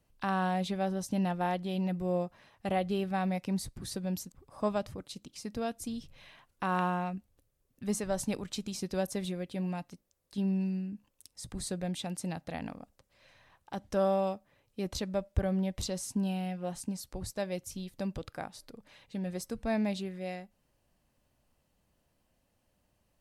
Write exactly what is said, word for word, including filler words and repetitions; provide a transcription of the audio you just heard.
a že vás vlastně navádějí nebo raději vám, jakým způsobem se chovat v určitých situacích a vy si vlastně určitý situace v životě máte tím způsobem šanci natrénovat. A to je třeba pro mě přesně vlastně spousta věcí v tom podcastu. Že my vystupujeme živě,